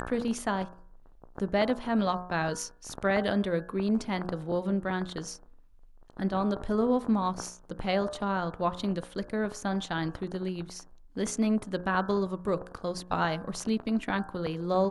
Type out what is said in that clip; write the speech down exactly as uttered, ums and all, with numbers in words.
pretty sight. The bed of hemlock boughs spread under a green tent of woven branches, and on the pillow of moss the pale child watching the flicker of sunshine through the leaves, listening to the babble of a brook close by, or sleeping tranquilly, lulled